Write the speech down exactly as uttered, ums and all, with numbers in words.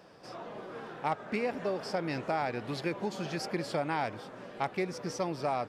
A perda orçamentária dos recursos discricionários, aqueles que são usados